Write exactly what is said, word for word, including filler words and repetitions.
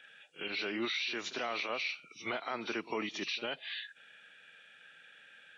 że już się wdrażasz w meandry polityczne,